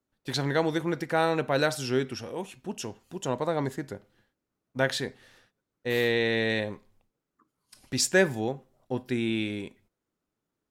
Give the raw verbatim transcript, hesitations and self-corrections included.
Και ξαφνικά μου δείχνουν τι κάνανε παλιά στη ζωή τους. Όχι, πούτσο, πούτσο, να πάτε να γαμηθείτε. Εντάξει. Ε, πιστεύω ότι